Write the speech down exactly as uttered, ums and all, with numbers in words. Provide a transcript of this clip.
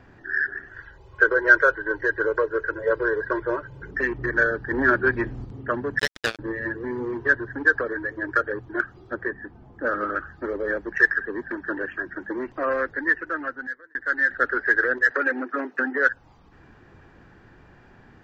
这个年他之前接触了，到时候可能也不有上升，这这呢肯定要自己全部切的，你也都现在到了年他的呢，那这是呃那个也不切可是从从的上升，这里呃，肯定是当我的那个那他那啥都是个那个那么种中间。